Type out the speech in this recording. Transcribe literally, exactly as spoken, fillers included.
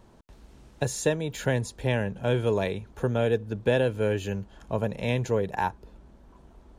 A semi-transparent overlay promoted the beta version of an Android app.